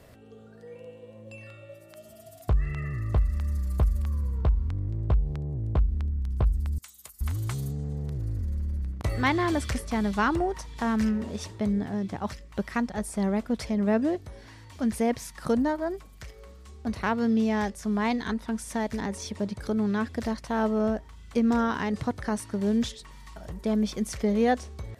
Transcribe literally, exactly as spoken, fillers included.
Mein Name ist Christiane Warmuth. Ähm, ich bin äh, der, auch bekannt als der Rakuten Rebel und selbst Gründerin und habe mir zu meinen Anfangszeiten, als ich über die Gründung nachgedacht habe, immer einen Podcast gewünscht, der mich inspiriert